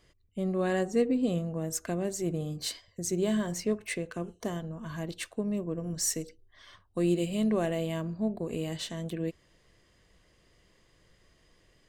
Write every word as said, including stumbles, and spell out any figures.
Endwara z'ebihingwa zikaba ziri nkye ziri ahansi y'obucweka butaano ahari kikumi buri musiri. Oihireho endwara ya muhogo eyashangirwe